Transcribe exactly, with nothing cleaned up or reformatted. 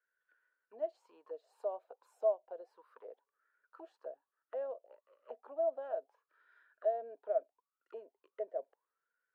Nascidas só, só para sofrer. Custa. É, é crueldade. Um, pronto. E, então,